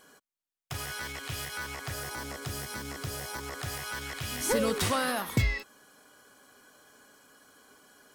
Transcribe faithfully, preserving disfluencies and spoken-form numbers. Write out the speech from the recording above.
C'est notre heure.